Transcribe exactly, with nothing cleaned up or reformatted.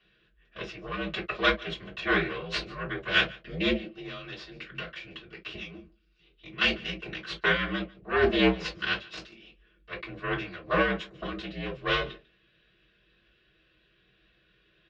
as he wanted to collect his materials in order that, immediately on his introduction to the king, he might make an experiment worthy of his majesty by converting a large quantity of lead